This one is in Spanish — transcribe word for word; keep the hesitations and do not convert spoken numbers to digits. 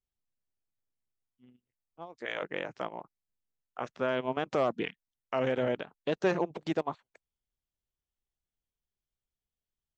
Mm, Ok, ok, ya estamos. Hasta el momento va bien. A ver, a ver. Este es un poquito más.